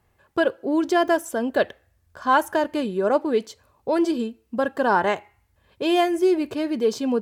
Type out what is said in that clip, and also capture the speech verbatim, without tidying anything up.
ਪਰ ਊਰਜਾ ਦਾ ਸੰਕਟ ਖਾਸ ਕਰਕੇ ਯੂਰਪ ਵਿੱਚ ਉਂਝ ਹੀ ਬਰਕਰਾਰ ਹੈ। ਏ ਐਨ ਜੀ ਵਿਖੇ ਵਿਦੇਸ਼ੀ